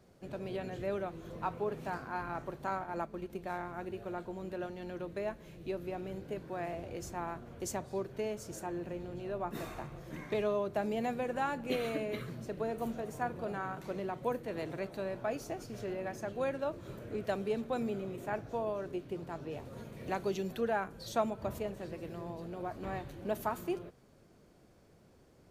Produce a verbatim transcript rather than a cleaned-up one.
¿Cuántos millones de euros aporta a aportar a la política agrícola común de la Unión Europea? Y obviamente pues esa, ese aporte, si sale el Reino Unido, va a afectar. Pero también es verdad que se puede compensar con, a, con el aporte del resto de países si se llega a ese acuerdo, y también pues minimizar por distintas vías. La coyuntura somos conscientes de que no, no, va, no, es, no es fácil.